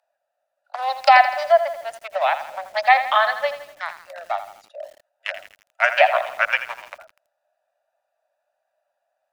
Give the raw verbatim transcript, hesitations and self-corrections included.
Um, that means that this must be the last one. Like, I honestly do not care about these two. Yeah, I think, yeah. I think we're moving on.